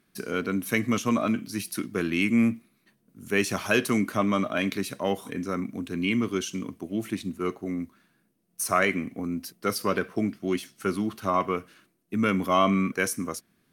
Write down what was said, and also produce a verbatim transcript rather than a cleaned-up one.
äh, dann fängt man schon an, sich zu überlegen, welche Haltung kann man eigentlich auch in seinem unternehmerischen und beruflichen Wirkungen zeigen. Und das war der Punkt, wo ich versucht habe, immer im Rahmen dessen, was